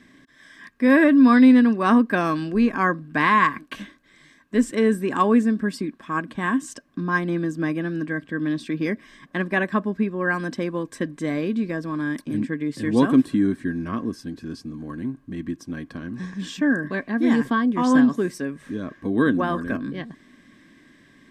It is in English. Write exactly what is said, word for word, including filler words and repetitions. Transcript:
Good morning and welcome. We are back. This is the Always in Pursuit podcast. My name is Megan. I'm the director of ministry here, and I've got a couple people around the table today. Do you guys want to introduce and, and yourself? Welcome to you if you're not listening to this in the morning. Maybe it's nighttime. Sure. Wherever yeah. you find yourself. All inclusive. Yeah, but we're in welcome. the morning. Welcome. Yeah.